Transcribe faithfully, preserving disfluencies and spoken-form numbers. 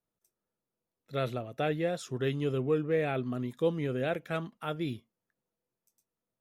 Tras la batalla, Sureño devuelve al manicomio de Arkham a Dee.